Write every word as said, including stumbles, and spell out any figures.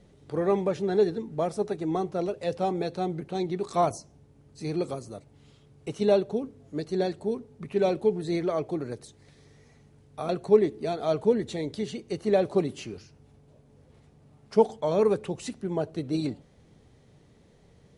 Programın başında ne dedim? Bağırsaktaki mantarlar etan, metan, bütan gibi gaz. Zehirli gazlar. Etil alkol, metil alkol, bütül alkol bu zehirli alkol üretir. Alkolik yani alkol içen kişi etil alkol içiyor. Çok ağır ve toksik bir madde değil.